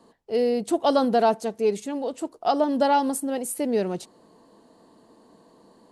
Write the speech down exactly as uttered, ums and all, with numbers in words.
e, çok alanı daraltacak diye düşünüyorum. Bu çok alanı daralmasını ben istemiyorum açıkçası.